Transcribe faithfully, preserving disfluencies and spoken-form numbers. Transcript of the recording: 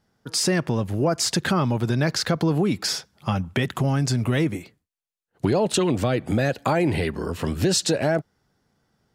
Sample of what's to come over the next couple of weeks on Bitcoins and Gravy. We also invite Matt Einhaber from Vista App